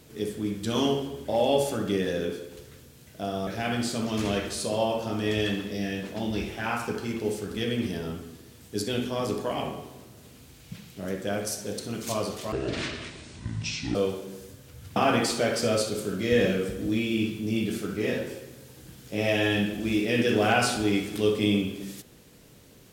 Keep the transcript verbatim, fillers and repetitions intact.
If we don't all forgive, uh, having someone like Saul come in and only half the people forgiving him is going to cause a problem. All right, that's that's going to cause a problem. So God expects us to forgive. We need to forgive. And we ended last week looking